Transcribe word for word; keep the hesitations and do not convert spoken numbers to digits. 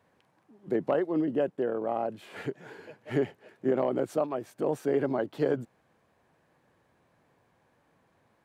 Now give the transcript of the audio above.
They bite when we get there, Raj. You know, and that's something I still say to my kids.